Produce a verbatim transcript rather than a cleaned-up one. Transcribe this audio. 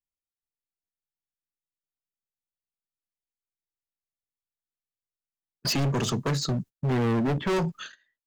Sí, por supuesto. Eh, de hecho,